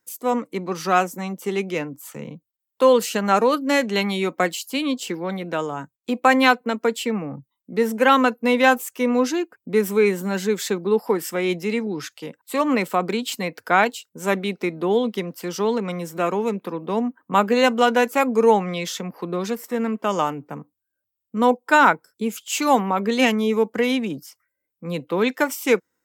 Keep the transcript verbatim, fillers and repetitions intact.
и буржуазной интеллигенцией. Толща народная для нее почти ничего не дала. И понятно почему. Безграмотный вятский мужик, безвыездно живший в глухой своей деревушке, темный фабричный ткач, забитый долгим, тяжелым и нездоровым трудом, могли обладать огромнейшим художественным талантом. Но как и в чем могли они его проявить? Не только все